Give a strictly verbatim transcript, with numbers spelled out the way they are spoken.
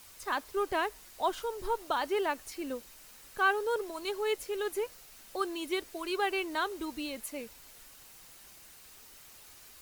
ছাত্রটার অসম্ভব বাজে লাগছিল, কারণ ওর মনে হয়েছিল যে ও নিজের পরিবারের নাম ডুবিয়েছে।